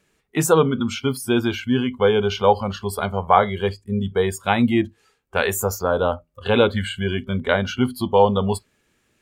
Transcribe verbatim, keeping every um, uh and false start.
Ist aber mit einem Schliff sehr, sehr schwierig, weil ja der Schlauchanschluss einfach waagerecht in die Base reingeht. Da ist das leider relativ schwierig, einen geilen Schliff zu bauen. Da muss